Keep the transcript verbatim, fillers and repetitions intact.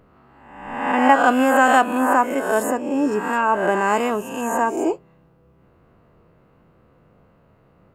अंडा कम या ज़्यादा अपने हिसाब से कर सकते हैं, जितना आप बना रहे हैं उसके हिसाब से।